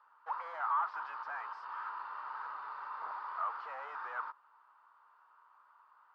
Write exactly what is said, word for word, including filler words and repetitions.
Air oxygen tanks. Okay, they're